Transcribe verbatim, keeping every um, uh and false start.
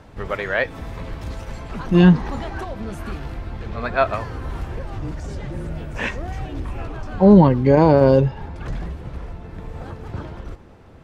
Everybody, right? Yeah. I'm like, uh oh. Oh my god.